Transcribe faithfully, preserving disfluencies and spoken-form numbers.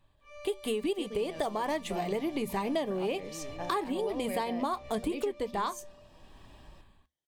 કે કેવી રીતે તમારા જ્વેલરી ડિઝાઇનરોએ આ રિંગ ડિઝાઇનમાં અધિકૃતતા